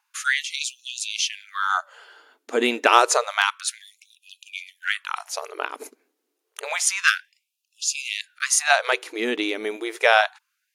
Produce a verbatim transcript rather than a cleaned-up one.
franchise realization where putting dots on the map is more important than putting the right dots on the map. And we see that. We see it. I see that in my community. I mean, we've got